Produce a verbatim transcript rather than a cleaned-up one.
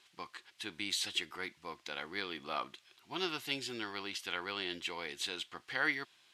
book to be such a great book that I really loved. One of the things in the release that I really enjoy, it says, prepare your